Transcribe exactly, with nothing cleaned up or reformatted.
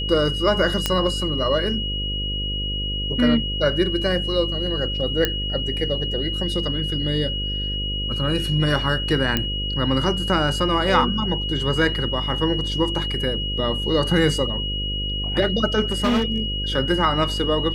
طلعت اخر سنه بس من الاوائل. وكان امم. التقدير بتاعي في اولى وثانيه ما كانش قد قد كده، وكنت بجيب خمسة وثمانين في المية و80% وحاجات كده يعني. لما دخلت تا- ثانوية ايوه. عامة ما كنتش بذاكر بقى حرفيا، ما كنتش بفتح كتاب بقى في أولى وتانية ثانوي. جت بقى تالتة ثانوي، امم. شديت على نفسي بقى وجبت